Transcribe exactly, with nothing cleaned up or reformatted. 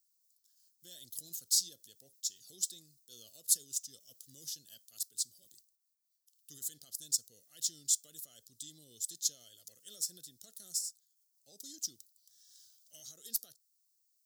Hver en krone fra tier bliver brugt til hosting, bedre optageudstyr og promotion af brætspil som hobby. Du kan finde Papsnenser på iTunes, Spotify, Podimo, Stitcher eller hvor du ellers henter din podcast, og på YouTube. Og har du indspark